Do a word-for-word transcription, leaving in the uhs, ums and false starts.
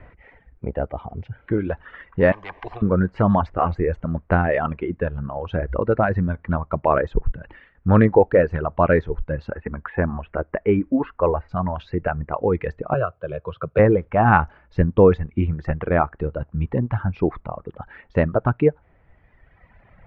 mitä tahansa. Kyllä. Ja en tiedä, puhunko nyt samasta asiasta, mutta tämä ei ainakin itsellä nouse. Että otetaan esimerkkinä vaikka parisuhteet. Moni kokee siellä parisuhteessa esimerkiksi semmoista, että ei uskalla sanoa sitä, mitä oikeasti ajattelee, koska pelkää sen toisen ihmisen reaktiota, että miten tähän suhtaudutaan. Senpä takia